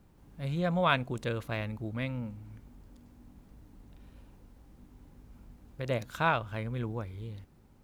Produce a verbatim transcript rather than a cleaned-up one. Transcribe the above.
ไอ้เหี้ยเมื่อวานกูเจอแฟนกูแม่งไปแดกข้าวใครก็ไม่รู้ไอ้